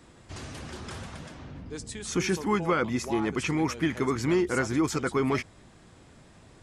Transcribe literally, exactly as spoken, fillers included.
Существует два объяснения, почему у шпильковых змей развился такой мощный